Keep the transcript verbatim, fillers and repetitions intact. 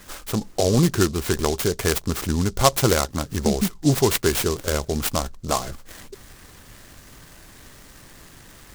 som oven i købet fik lov til at kaste med flyvende paptallerkener i vores U F O-special af Rumsnak Live.